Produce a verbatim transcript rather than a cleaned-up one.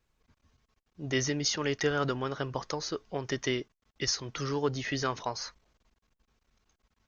Des émissions littéraires de moindre importance ont été et sont toujours diffusées en France.